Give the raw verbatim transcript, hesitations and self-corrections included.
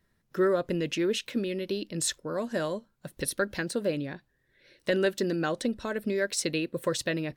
grew up in the Jewish community in Squirrel Hill of Pittsburgh, Pennsylvania, then lived in the melting pot of New York City before spending a